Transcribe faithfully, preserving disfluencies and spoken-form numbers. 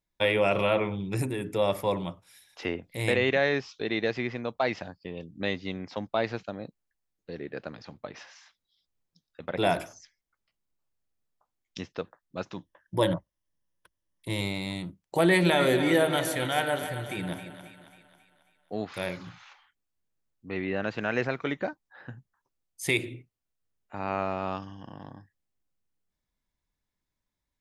iba raro de, de todas formas. Sí. Eh, Pereira es, Pereira sigue siendo paisa, que el Medellín son paisas también. Pereira también son paisas. Eh, Para que claro. sepas. Listo, vas tú. Bueno, eh, ¿cuál es la bebida nacional argentina? Uf, Ok. ¿bebida nacional es alcohólica? Sí, Ah,